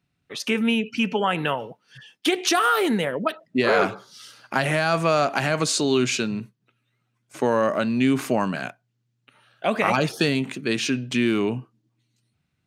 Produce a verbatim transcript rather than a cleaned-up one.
Give me people I know. Get Ja in there. What? Yeah, uh, I have a I have a solution for a new format. Okay, I think they should do